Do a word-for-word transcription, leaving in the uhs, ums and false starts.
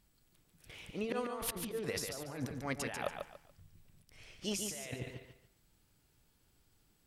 And you don't often hear this, so I wanted to point it out. He said,